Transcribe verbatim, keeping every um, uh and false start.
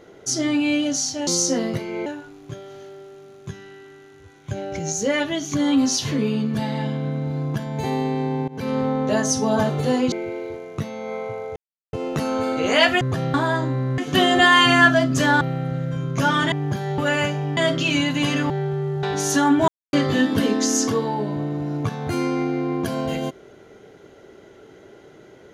Singing is I say, 'cause everything is free now. That's what they everything I ever done, gonna away and give it away. Someone hit the big score.